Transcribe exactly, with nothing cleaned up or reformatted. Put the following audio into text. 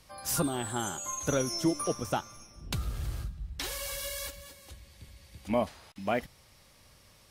ស្នេហាត្រូវជួបឧបសគ្គមកបាយ